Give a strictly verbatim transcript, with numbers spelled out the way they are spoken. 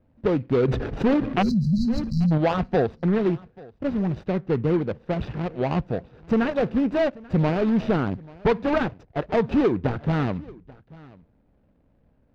baked goods, fruit, and waffles. And really, who doesn't want to start their day with a fresh hot waffle? Tonight, La Quinta, tomorrow you shine. Book direct at L Q dot com.